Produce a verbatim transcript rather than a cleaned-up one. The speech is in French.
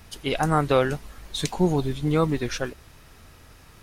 et Annandole se couvrent de vignobles et de chalets.